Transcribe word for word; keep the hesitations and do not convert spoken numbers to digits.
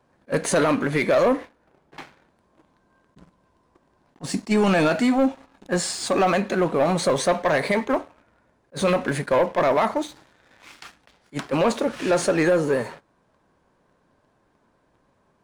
Este es el amplificador. Positivo, negativo. Es solamente lo que vamos a usar para ejemplo. Es un amplificador para bajos. Y te muestro aquí las salidas de